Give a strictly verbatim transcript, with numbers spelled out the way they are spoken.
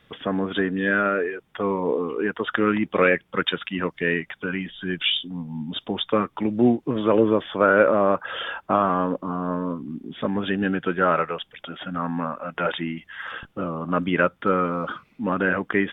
Samozřejmě je to, je to skvělý projekt pro český hokej, který si spousta klubů vzalo za své a, a, a samozřejmě mi to dělá radost, protože se nám daří nabírat mladé hokejisty